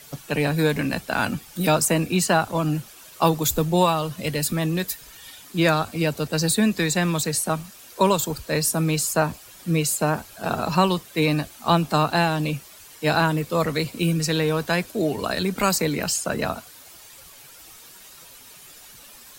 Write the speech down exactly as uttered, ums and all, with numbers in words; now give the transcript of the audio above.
Potteria hyödynnetään. Ja sen isä on Augusto Boal, edesmennyt. Ja, ja tota, se syntyi semmoisissa olosuhteissa, missä, missä äh, haluttiin antaa ääni ja äänitorvi ihmisille, joita ei kuulla, eli Brasiliassa. Ja